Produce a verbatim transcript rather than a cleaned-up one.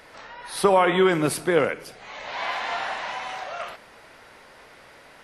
So are you in the Spirit.